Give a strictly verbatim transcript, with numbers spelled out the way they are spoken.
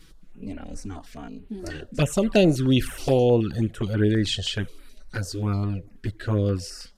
you know, it's not fun. Mm. But, but sometimes we fall into a relationship as well because